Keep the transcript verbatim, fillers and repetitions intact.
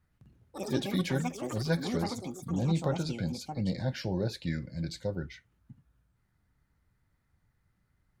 Its feature was extras, many participants in the actual rescue and its coverage.